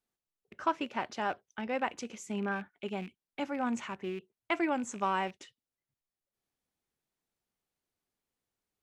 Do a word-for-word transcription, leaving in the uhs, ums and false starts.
Coffee catch up. I go back to Cosima. Again, everyone's happy. Everyone survived.